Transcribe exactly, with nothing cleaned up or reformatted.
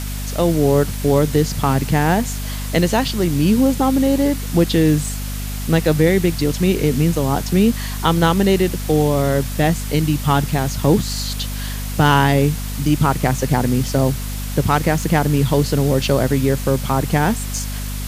award for this podcast, and it's actually me who is nominated, which is like a very big deal to me. It means a lot to me. I'm nominated for Best Indie Podcast Host by the Podcast Academy. So the Podcast Academy hosts an award show every year for podcasts.